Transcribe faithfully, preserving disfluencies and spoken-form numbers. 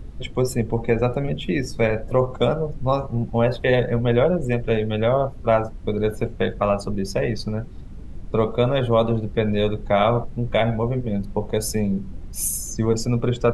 Tipo assim, porque é exatamente isso, é trocando, nós- eu acho que é, é o melhor exemplo aí, a melhor frase que poderia ser fe- falada sobre isso é isso, né? Trocando as rodas do pneu do carro com o carro em movimento, porque assim, se você não prestar